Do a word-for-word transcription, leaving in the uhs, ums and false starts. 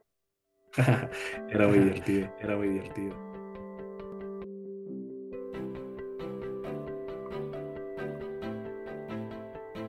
Era muy divertido, era muy divertido.